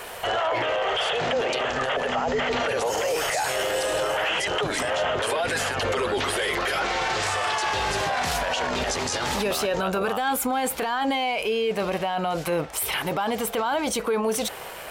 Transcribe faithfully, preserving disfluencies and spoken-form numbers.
Još jednom dobar dan s moje strane i dobar dan od strane Baneta Stevanovića koji je muzički